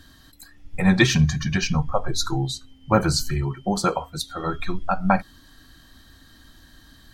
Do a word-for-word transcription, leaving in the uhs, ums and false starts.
In addition to traditional public schools, Wethersfield also offers parochial and magnet